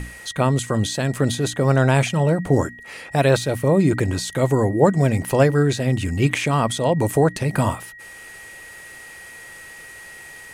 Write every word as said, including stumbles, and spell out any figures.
This comes from San Francisco International Airport. At S F O, you can discover award-winning flavors and unique shops all before takeoff.